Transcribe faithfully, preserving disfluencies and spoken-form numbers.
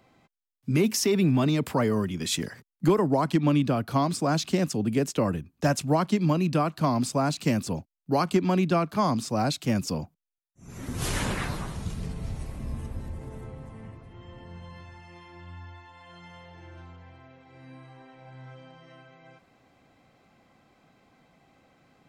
Make saving money a priority this year. Go to rocketmoney.com slash cancel to get started. That's rocketmoney.com slash cancel. rocketmoney.com slash cancel.